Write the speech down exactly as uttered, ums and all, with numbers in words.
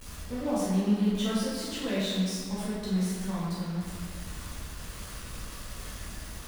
There was an immediate choice of situations offered to Mister Thornton.